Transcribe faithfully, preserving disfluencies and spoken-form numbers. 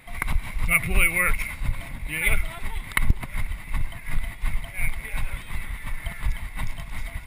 That pulley worked. Yeah?